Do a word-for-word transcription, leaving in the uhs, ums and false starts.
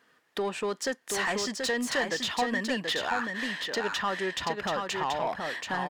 多说，这才是真正的超能力者啊！这个超就是钞票的钞，那